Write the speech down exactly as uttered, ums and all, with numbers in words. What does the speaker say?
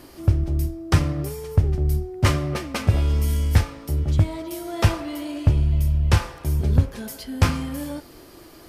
January, look up to you.